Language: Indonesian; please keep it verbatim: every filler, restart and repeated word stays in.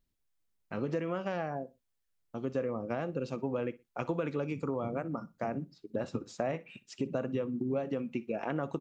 Aku cari makan. Aku cari makan, terus aku balik, aku balik lagi ke ruangan makan, sudah selesai. Sekitar jam dua, jam tigaan, aku